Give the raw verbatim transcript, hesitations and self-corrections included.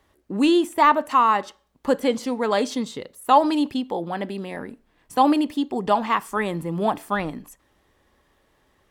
We sabotage potential relationships. So many people want to be married. So many people don't have friends and want friends.